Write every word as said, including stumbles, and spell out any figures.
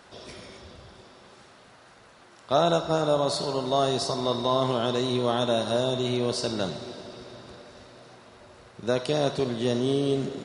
قال قال رسول الله صلى الله عليه وعلى آله وسلم: زكاة الجنين